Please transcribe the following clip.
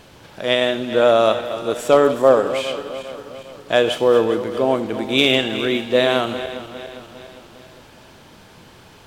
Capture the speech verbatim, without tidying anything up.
and uh, the third verse. That is where we're going to begin and read down